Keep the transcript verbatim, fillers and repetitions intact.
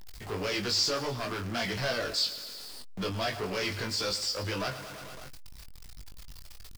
Microwave is several hundred megahertz. The microwave consists of electric